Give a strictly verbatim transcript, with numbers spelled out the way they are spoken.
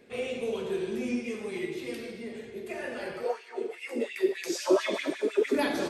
They ain't going to the league and win a championship. It's kind of like, oh, you, you, you, you, you got some